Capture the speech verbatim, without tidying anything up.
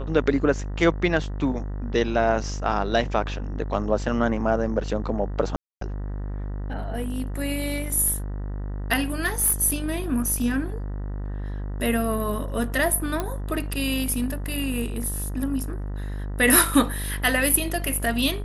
de películas, ¿qué opinas tú de las uh, live action? De cuando hacen una animada en versión como personal. Ay, pues algunas sí me emocionan, pero otras no, porque siento que es lo mismo. Pero a la vez siento que está bien